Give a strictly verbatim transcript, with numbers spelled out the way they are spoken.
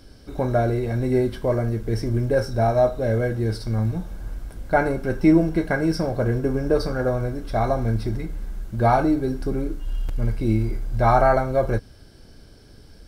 ఉండాలి అన్నీ చేయించుకోవాలని చెప్పేసి విండోస్ దాదాపుగా అవాయిడ్ చేస్తున్నాము. కానీ ప్రతి రూమ్కి కనీసం ఒక రెండు విండోస్ ఉండడం అనేది చాలా మంచిది. గాలి వెలుతురు మనకి ధారాళంగా